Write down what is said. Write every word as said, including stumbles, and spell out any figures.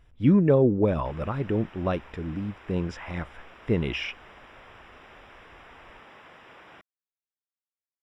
You know well that I don't like to leave things half-finished.